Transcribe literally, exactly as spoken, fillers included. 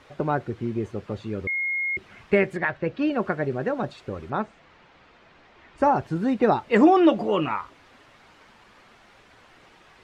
アットマーク ティービーエスドットシーオードットジェーピー 哲学的の係までお待ちしております。さあ、続いては、絵本のコーナー。